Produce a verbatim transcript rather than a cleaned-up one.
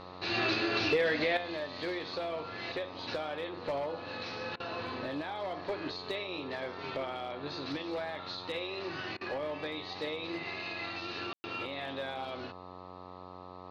Here again at do yourself tips dot info. And now I'm putting stain. I've, uh, this is Minwax stain, oil-based stain. And um,